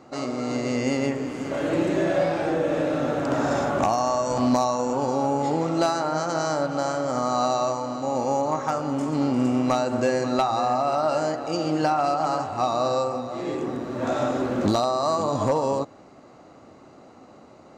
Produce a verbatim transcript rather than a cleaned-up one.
मौलाना मुहम्मद ला इलाहा इल्लल्लाह।